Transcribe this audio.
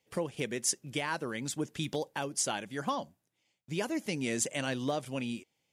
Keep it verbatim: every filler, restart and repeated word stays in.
prohibits gatherings with people outside of your home. The other thing is, and I loved when he